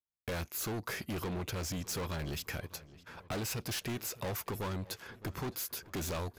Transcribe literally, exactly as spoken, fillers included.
erzog ihre Mutter sie zur Reinlichkeit. Alles hatte stets aufgeräumt, geputzt, gesaugt